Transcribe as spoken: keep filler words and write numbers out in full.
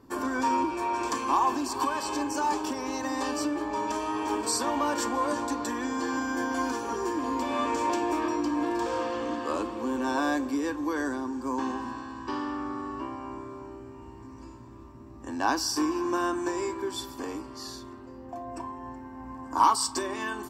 All these questions I can't answer, so much work to do. But when I get where I'm going, and I see my Maker's face, I'll stand